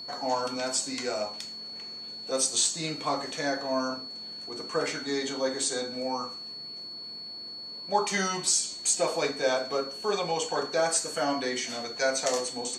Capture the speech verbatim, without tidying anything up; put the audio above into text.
arm. That's the uh, that's the steam puck attack arm with the pressure gauge. Like I said, more more tubes, stuff like that. But for the most part, that's the foundation of it. That's how it's most